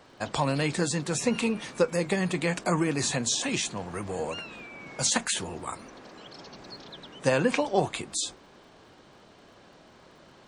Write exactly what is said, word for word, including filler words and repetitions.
pollinators into thinking that they're going to get a really sensational reward, a sexual one. They're little orchids.